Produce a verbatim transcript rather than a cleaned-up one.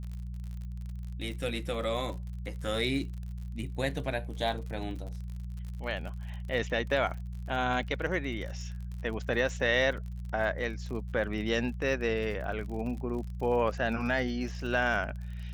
Listo, listo, bro. Estoy dispuesto para escuchar tus preguntas. Bueno, este, ahí te va. Uh, ¿Qué preferirías? ¿Te gustaría ser uh, el superviviente de algún grupo, o sea, en una isla